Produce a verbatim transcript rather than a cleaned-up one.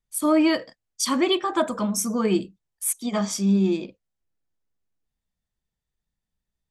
そういう喋り方とかもすごい好きだし、